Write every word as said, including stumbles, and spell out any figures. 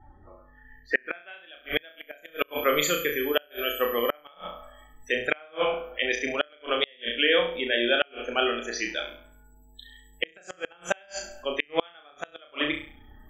Se trata de la primera aplicación de los compromisos que figuran en nuestro programa, centrado en estimular la economía y el empleo y en ayudar a los que más lo necesitan. Estas ordenanzas continúan avanzando en la,